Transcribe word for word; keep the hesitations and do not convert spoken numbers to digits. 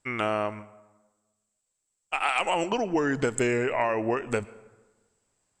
And, um, I, I'm a little worried that they are that